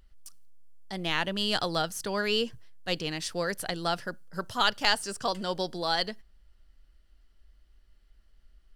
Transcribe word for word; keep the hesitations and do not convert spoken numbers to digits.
Anatomy, A Love Story by Dana Schwartz. I love her. Her podcast is called Noble Blood.